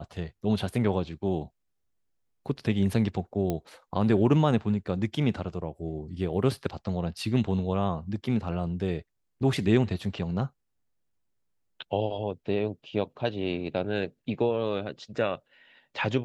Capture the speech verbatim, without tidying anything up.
같아. 너무 잘생겨가지고 그것도 되게 인상 깊었고 아 근데 오랜만에 보니까 느낌이 다르더라고. 이게 어렸을 때 봤던 거랑 지금 보는 거랑 느낌이 달랐는데 너 혹시 내용 대충 기억나? 어, 내용 기억하지. 나는 이거 진짜 자주